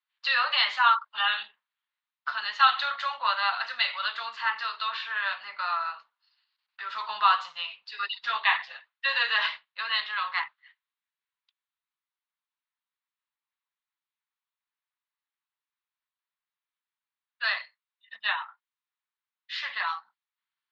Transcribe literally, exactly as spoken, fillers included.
就有点像可能可能像就中国的就美国的中餐就都是那个，比如说宫保鸡丁，就有点这种感觉。对对对，有点这种感觉。对，是这样，是这样。